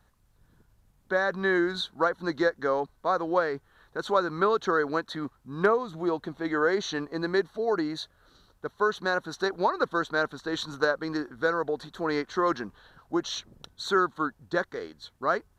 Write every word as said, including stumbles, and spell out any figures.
Bad news right from the get-go. By the way, that's why the military went to nose wheel configuration in the mid forties. The first manifestation, one of the first manifestations of that being the venerable T twenty-eight Trojan, which served for decades, right?